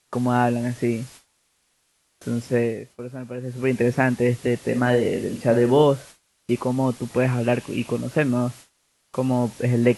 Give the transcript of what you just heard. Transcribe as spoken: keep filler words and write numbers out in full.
cómo hablan así. Entonces, por eso me parece súper interesante este tema de, del chat de voz y cómo tú puedes hablar y conocer, ¿no? Cómo es el